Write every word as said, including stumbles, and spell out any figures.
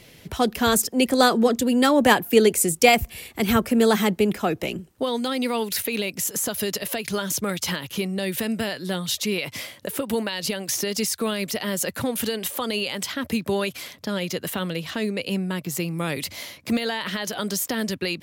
Podcast, Nicola, what do we know about Felix's death and how Camilla had been coping? Well, nine-year-old Felix suffered a fatal asthma attack in November last year. The football-mad youngster, described as a confident, funny and happy boy, died at the family home in Magazine Road. Camilla had understandably